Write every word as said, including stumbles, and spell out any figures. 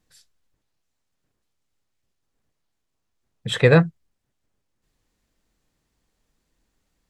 مش كده؟